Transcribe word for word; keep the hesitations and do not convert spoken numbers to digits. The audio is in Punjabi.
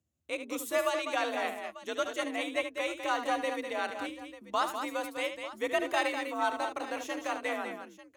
ਇਹ ਗੁੱਸੇ ਵਾਲੀ ਗੱਲ ਹੈ ਜਦੋਂ ਚੇਨਈ ਦੇ ਕਈ ਕਾਲਜਾਂ ਦੇ ਵਿਦਿਆਰਥੀ ਬੱਸ ਦਿਵਸ ਤੇ ਵਿਘਨਕਾਰੀ ਵਿਵਹਾਰ ਦਾ ਪ੍ਰਦਰਸ਼ਨ ਕਰਦੇ ਹਨ।